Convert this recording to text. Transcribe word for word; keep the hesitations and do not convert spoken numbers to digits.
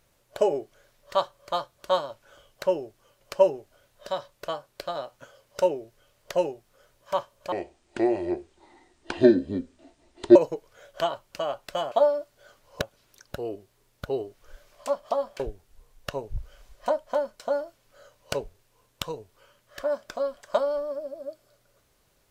ho, ha, ha, ha, ho, ho, ha, ha, ha, ho, ho, ha, ha, ho, ho, ha, ha, ha, ho, ho, ha, ha, ho, ho, ha, ha, ha, ho, ho, ha, ha, ha.